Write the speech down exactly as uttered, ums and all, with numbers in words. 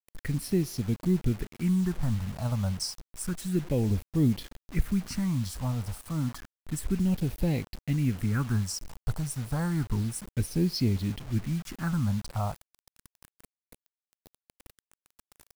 consists of a group of independent elements, such as a bowl of fruit. If we changed one of the fruit, this would not affect any of the others, because the variables associated with each element are